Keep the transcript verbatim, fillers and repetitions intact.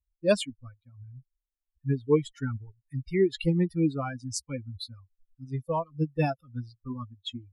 Yes, replied Calhoun, and his voice trembled, and tears came into his eyes in spite of himself, as he thought of the death of his beloved chief.